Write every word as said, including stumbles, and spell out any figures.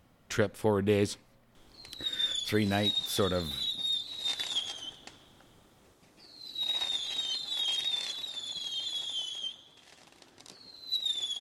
trip, four days, three night sort of